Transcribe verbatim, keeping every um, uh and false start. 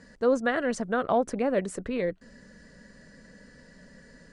Those manners have not altogether disappeared.